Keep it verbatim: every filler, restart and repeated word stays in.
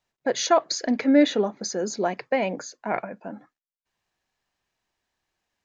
But shops and commercial offices like banks are open.